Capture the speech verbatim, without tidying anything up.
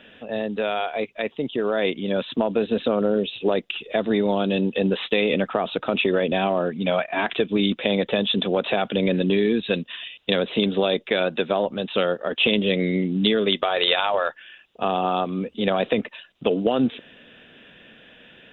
And uh, I, I think you're right. You know, small business owners, like everyone in, in the state and across the country right now, are, you know, actively paying attention to what's happening in the news. And, you know, it seems like uh, developments are, are changing nearly by the hour. Um, you know, I think the one th-